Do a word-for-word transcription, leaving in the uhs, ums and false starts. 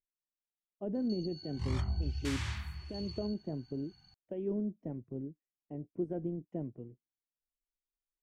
Other major temples include Santong Temple, Taoyuan Temple, and Pusading Temple.